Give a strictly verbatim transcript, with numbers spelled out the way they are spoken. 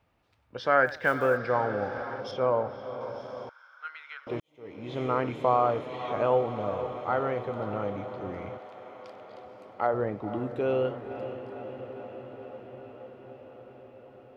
Besides Kemba and John Wall. So, let me get this straight. He's a ninety-five. Hell no. I rank him a ninety-three. I rank Luka